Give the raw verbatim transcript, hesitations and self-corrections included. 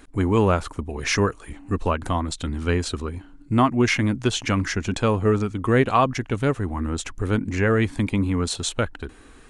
"We will ask the boy shortly," replied Coniston evasively, not wishing at this juncture to tell her that the great object of everyone was to prevent Jerry thinking he was suspected.